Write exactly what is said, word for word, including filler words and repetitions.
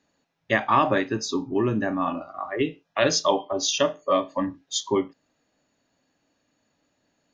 Er arbeitet sowohl in der Malerei als auch als Schöpfer von Skulpturen.